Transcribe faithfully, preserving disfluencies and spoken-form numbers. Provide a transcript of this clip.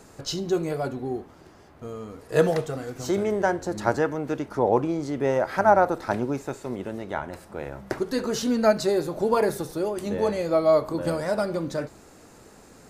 진정해가지고 어, 애 먹었잖아요. 시민단체 자제분들이 그 어린이집에 하나라도 다니고 있었으면 이런 얘기 안 했을 거예요. 그때 그 시민단체에서 고발했었어요. 인권위에다가 그 네. 해당 경찰